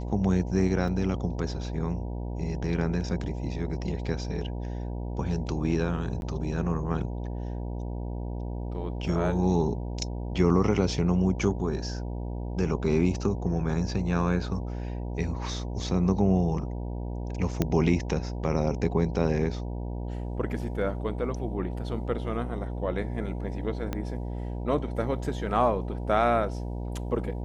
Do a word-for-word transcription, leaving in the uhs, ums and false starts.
como es de grande la compensación, eh, de grande el sacrificio que tienes que hacer, pues en tu vida, en tu vida normal. Total. Yo, yo lo relaciono mucho, pues, de lo que he visto, como me ha enseñado eso, es us- usando como los futbolistas para darte cuenta de eso. Porque si te das cuenta, los futbolistas son personas a las cuales en el principio se les dice, no, tú estás obsesionado, tú estás... Porque